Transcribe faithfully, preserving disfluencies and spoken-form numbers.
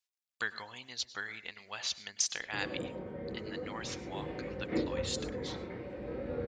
Burgoyne is buried in Westminster Abbey, in the north walk of the cloisters.